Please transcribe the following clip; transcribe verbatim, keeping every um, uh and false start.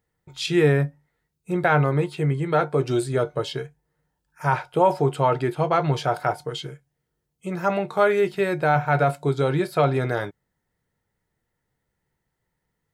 چیه؟ این برنامه‌ای که میگیم باید با جزئیات باشه. اهداف و تارگت ها باید مشخص باشه. این همون کاریه که در هدف گذاری سالیانه